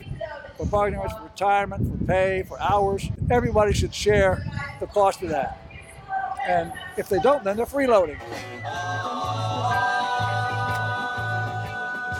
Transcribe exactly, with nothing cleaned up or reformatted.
for bargaining rights, for retirement, for pay, for hours. Everybody should share the cost of that. And if they don't, then they're freeloading.